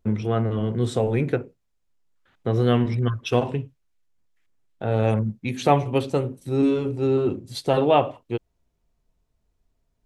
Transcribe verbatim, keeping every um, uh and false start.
Estamos lá no, no Solinca, nós andamos no Norte Shopping, ahm, e gostámos bastante de, de- de estar lá, porque